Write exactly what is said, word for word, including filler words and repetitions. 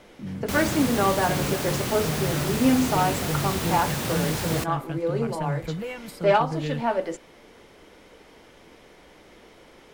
The first thing to know about them is that they're supposed to be a medium-sized and compact bird, so they're not really large. They also should have a